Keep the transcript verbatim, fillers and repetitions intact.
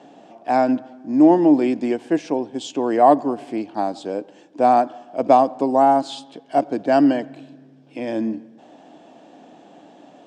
And normally, the official historiography has it that about the last epidemic in